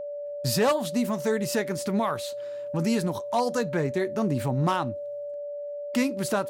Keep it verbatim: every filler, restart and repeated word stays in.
Zelfs die van thirty seconds to Mars, want die is nog altijd beter dan die van Maan. Kink bestaat